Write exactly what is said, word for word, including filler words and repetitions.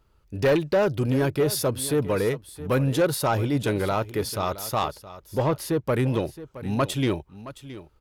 delta دنیا کے سب سے بڑے بنجر ساحلی جنگلات کے ساتھ ساتھ بہت سے پرندوں، مچھلیوں